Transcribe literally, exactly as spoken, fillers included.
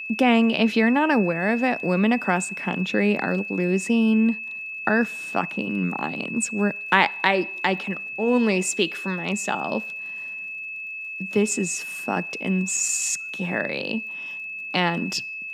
Gang, if you're not aware of it, women across the country are losing our fucking minds. We're, I, I, I can only speak for myself. This is fucked and scary. And